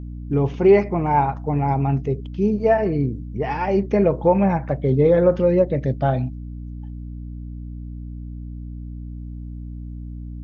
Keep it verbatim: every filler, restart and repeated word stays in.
lo fríes con la, con la mantequilla y ya ahí te lo comes hasta que llegue el otro día que te paguen.